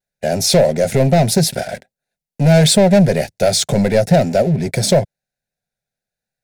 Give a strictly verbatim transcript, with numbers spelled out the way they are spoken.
En saga från Bamses värld. När sagan berättas kommer det att hända olika saker.